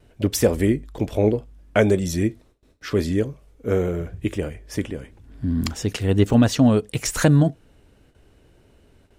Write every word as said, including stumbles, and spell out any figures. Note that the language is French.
d'observer, comprendre, analyser, choisir, euh, éclairer, s'éclairer. Mmh, s'éclairer. Des formations euh, extrêmement